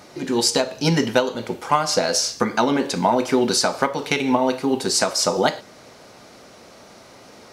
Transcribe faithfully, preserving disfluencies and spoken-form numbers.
individual step in the developmental process, from element to molecule to self-replicating molecule to self-select